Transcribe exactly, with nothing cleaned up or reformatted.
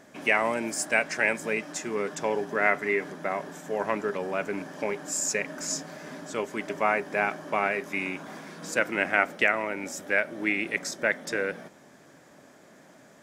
gallons, that translates to a total gravity of about four hundred eleven point six. So if we divide that by the seven and a half gallons that we expect to